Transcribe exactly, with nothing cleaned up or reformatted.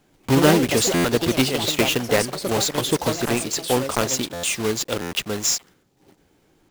Brunei, which was still under British administration then, was also considering its own currency issuance arrangements.